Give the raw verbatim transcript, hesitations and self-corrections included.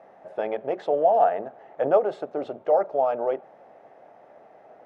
thing, it makes a line, and notice that there's a dark line right